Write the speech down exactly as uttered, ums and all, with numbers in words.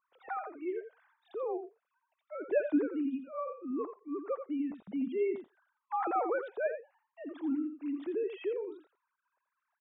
Yeah, so uh, definitely uh, look look up these D Js on our website and tune into the shows.